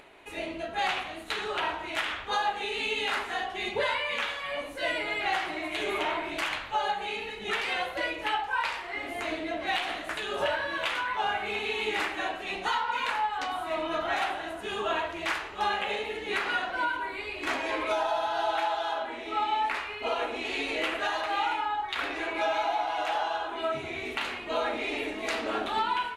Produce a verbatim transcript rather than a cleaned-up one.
Sing the praises to our King, for He is the King of Kings. Sing the praises to our King, for He is the King of Kings. Sing the praises to our King, for He is the King of Kings. Sing the praises to our King, for He is the King of Kings.